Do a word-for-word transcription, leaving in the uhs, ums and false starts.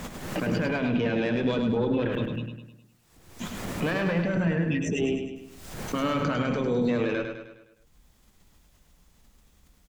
अच्छा काम किया, मैं भी बहुत बोर हो रहा था। मैं बैठा था यार ऐसे ही। हाँ, खाना तो हो गया मेरा।